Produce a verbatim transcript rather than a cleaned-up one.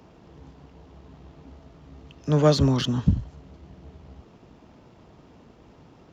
ну возможно